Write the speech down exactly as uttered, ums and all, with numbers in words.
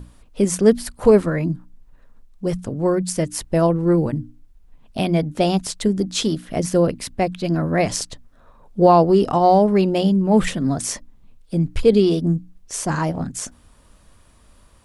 his lips quivering with the words that spelled ruin, and advanced to the chief as though expecting arrest, while we all remained motionless in pitying silence.